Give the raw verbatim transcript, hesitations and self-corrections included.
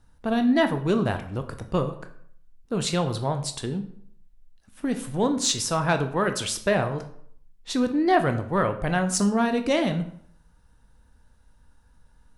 But I never will let her look at the book, though she always wants to. For if once she saw how the words are spelled, she would never in the world pronounce them right again.